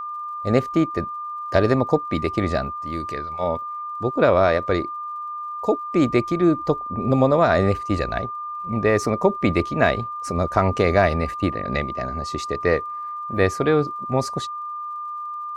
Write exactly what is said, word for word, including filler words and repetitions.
エヌエフティー って誰でもコピーできるじゃんって言うけれども、僕らはやっぱりコピーできるとのものは エヌエフティー じゃない。で、そのコピーできないその関係が エヌエフティー だよねみたいな話してて、で、それをもう少し